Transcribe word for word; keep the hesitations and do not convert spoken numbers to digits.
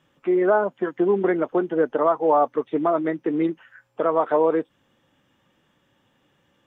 que da certidumbre en la fuente de trabajo a aproximadamente mil trabajadores.